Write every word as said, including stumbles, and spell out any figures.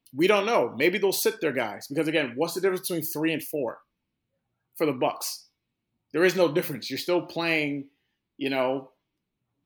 We don't know. Maybe they'll sit their guys because, again, what's the difference between three and four for the Bucks? There is no difference. You're still playing, you know,